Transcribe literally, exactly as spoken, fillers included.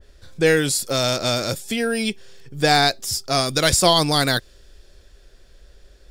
There's uh, a theory that uh, that I saw online.